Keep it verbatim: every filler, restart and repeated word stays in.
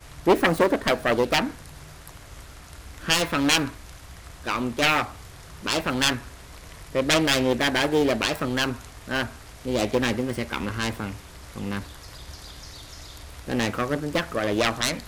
Viết phân số tích hợp vào dãy chấm. hai phần năm cộng cho bảy phần năm. Thì bên này người ta đã ghi là bảy phần năm. À, như vậy chỗ này chúng ta sẽ cộng là hai phần phần năm. Cái này có cái tính chất gọi là giao phán.